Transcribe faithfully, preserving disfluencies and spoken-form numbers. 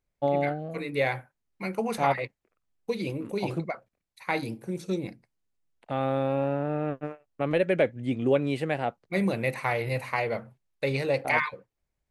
อ๋ที่แบบคนอิอนเดียมันก็ผู้ชายครับผู้หญิงผู้หอ๋อคือญิงก็แบบชายหญิงครึ่งครึ่งอ่ะอ่ามันไม่ได้เป็นแบบหญิงล้วนงี้ใช่ไหมครับไม่เหมือนในไทยในไทยแบบตีให้เลยเก้าครับ